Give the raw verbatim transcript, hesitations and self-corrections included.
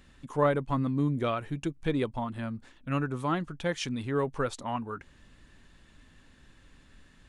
He cried upon the moon god, who took pity upon him, and under divine protection the hero pressed onward.